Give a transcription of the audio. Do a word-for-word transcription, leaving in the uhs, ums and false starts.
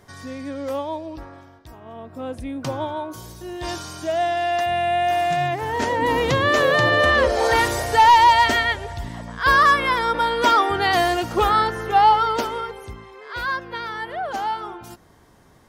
to your own, all cause you won't listen. Listen, I am alone at a crossroads. I'm not alone.